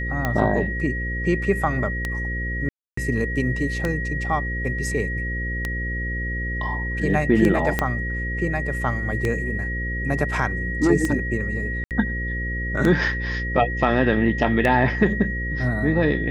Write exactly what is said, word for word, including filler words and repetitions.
อ่าครับใช่ผมพี่พี่พี่ฟังแบบศิลปินที่ชื่นที่ชอบเป็นพิเศษไหมอ๋อศิพี่ลน่าพี่ปินเหรอน่าจะฟังพี่น่าจะฟังมาเยอะอยู่นะน่าจะผ่านไม่ไม่ ชื่อศิลปินมาเยอะ อ่า ฟังฟังแล้วแต่ไม่จำไม่ได้ อ่ ไม่ค่อยา